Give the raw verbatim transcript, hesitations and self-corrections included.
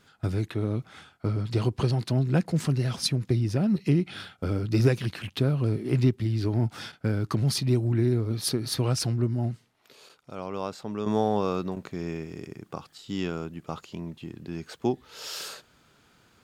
avec euh, euh, des représentants de la Confédération paysanne et euh, des agriculteurs et des paysans. Euh, comment s'est déroulé euh, ce, ce rassemblement ? Alors le rassemblement euh, donc est parti euh, du parking du, des expos.